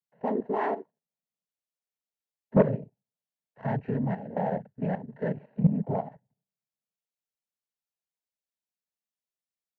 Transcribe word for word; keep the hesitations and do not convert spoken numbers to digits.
他只买了两个西瓜。